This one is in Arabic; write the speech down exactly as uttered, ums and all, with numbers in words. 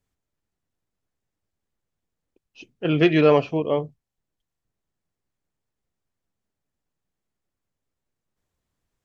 الفيديو ده مشهور اه.